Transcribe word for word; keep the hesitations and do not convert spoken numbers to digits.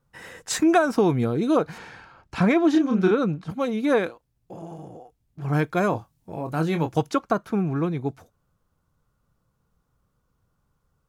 층간소음이요. 이거 당해보신 분들은 정말 이게 어, 뭐랄까요? 어, 나중에 뭐 법적 다툼은 물론이고